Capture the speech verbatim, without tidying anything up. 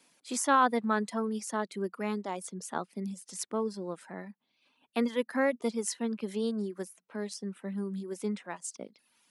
She saw that Montoni sought to aggrandize himself in his disposal of her, and it occurred that his friend Cavigni was the person for whom he was interested.